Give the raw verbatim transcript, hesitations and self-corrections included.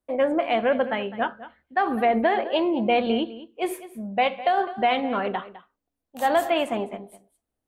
Sentence में error बताइएगा। The weather in Delhi is better than Noida. गलत है ये सेंटेंस।